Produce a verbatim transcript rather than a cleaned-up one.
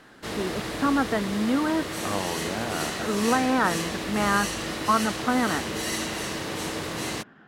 It's some of the newest oh, yeah. land mass on the planet.